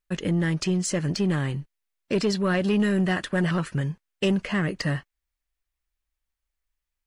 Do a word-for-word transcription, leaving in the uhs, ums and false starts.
but in nineteen seventy-nine. It is widely known that when Hoffman, in character